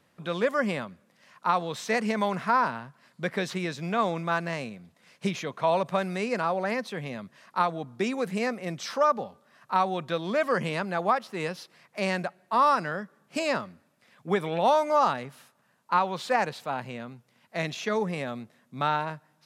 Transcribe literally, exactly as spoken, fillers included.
deliver him. I will set him on high because he has known my name. He shall call upon me and I will answer him. I will be with him in trouble. I will deliver him," now watch this, "and honor him. With long life I will satisfy him and show him my